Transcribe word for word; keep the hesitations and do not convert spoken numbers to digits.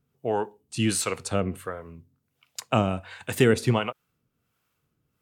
or to use sort of a term from uh, a theorist who might not